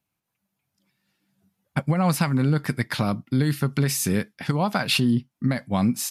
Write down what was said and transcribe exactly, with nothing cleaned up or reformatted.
When I was having a look at the club, Luther Blissett, who I've actually met once,